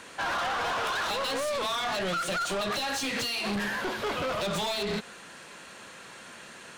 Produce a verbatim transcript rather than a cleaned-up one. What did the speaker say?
Unless you are heterosexual, if that's your thing, avoid